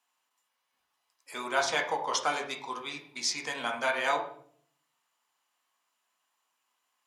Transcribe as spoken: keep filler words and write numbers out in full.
Eurasiako kostaldetik hurbil bizi den landare hau